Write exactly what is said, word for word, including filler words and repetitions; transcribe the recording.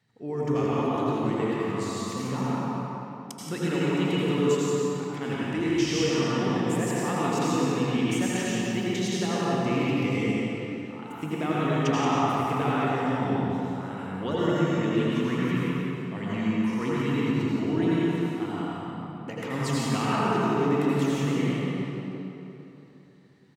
Or do I want to bring it from God? But, you know, when thinking of those kind of big showdown moments, that's probably something the exception. Think just about the day-to-day. Uh, think about your job. Think about your home. What are you really craving? Are you craving the glory uh, that comes from God, or the glory that comes from man?